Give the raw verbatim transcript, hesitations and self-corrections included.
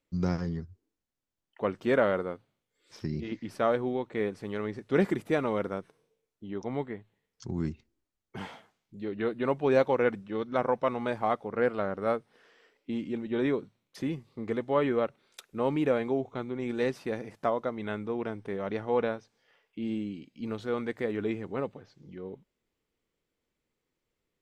daño. Cualquiera, ¿verdad? Sí. Y, y sabes, Hugo, que el Señor me dice, tú eres cristiano, ¿verdad? Y yo como que, Uy. yo, yo, yo no podía correr, yo la ropa no me dejaba correr, la verdad. Y, y él- yo le digo, sí, ¿en qué le puedo ayudar? No, mira, vengo buscando una iglesia, he estado caminando durante varias horas y, y no sé dónde queda. Yo le dije, bueno, pues yo